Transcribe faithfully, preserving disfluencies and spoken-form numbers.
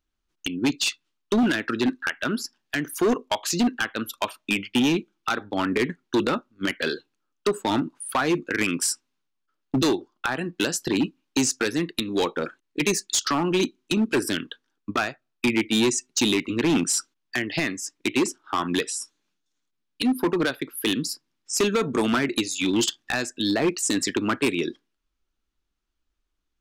in which two nitrogen atoms and four oxygen atoms of E D T A are bonded to the metal to form five rings. Though iron plus three is present in water, it is strongly imprisoned by E D T A's chelating rings and hence it is harmless. In photographic films, silver bromide is used as light sensitive material.